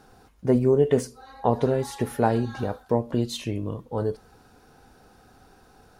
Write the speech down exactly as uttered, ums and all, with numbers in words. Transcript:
The unit is authorized to fly the appropriate streamer on its